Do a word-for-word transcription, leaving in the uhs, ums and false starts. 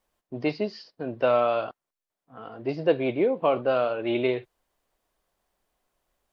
This is the uh, this is the video for the relay.